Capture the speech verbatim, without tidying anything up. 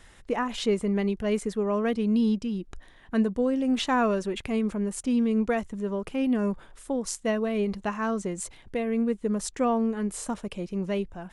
The ashes in many places were already knee-deep, and the boiling showers which came from the steaming breath of the volcano forced their way into the houses, bearing with them a strong and suffocating vapour.